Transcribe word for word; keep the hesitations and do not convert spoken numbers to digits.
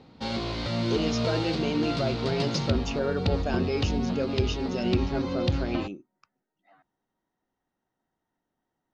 It is funded mainly by grants from charitable foundations, donations, and income from training.